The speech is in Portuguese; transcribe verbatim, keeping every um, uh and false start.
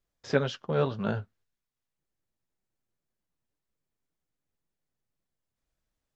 cenas com eles, né?